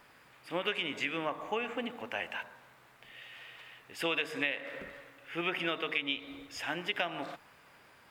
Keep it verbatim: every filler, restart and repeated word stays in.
その時に自分はこういうふうに答えた。そうですね、吹雪の時にさんじかんも